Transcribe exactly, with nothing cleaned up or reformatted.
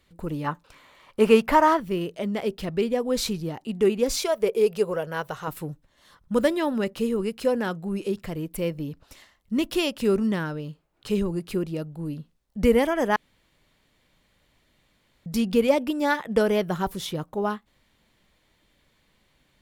kũrĩa. Ĩgĩikara thĩ na ĩkĩambĩrĩria gwĩciria indo iria ciothe ĩngĩgũra na thahabu. Mũthenya ũmwe kĩihũ gĩkĩona ngui ĩikarĩte thĩ. Nĩkĩĩ kĩũru nawe? Kĩihũ gĩkĩũria ngui. Ndĩrerorera. Ndingĩrĩa nginya ndore thahabu ciakwa.